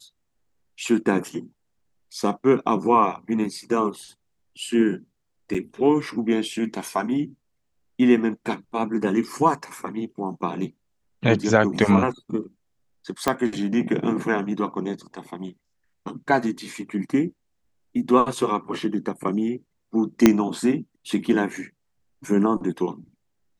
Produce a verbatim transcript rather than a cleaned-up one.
sur ta vie. Ça peut avoir une incidence sur tes proches ou bien sur ta famille. Il est même capable d'aller voir ta famille pour en parler. Pour dire que Exactement. voilà ce que... C'est pour ça que j'ai dit qu'un vrai ami doit connaître ta famille. En cas de difficulté, il doit se rapprocher de ta famille pour dénoncer ce qu'il a vu venant de toi.